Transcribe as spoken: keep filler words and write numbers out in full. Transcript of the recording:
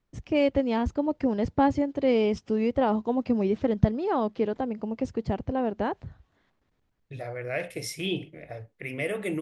Es que tenías como que un espacio entre estudio y trabajo como que muy diferente al mío. Quiero también como que escucharte la verdad. La verdad es que sí. Eh, Primero que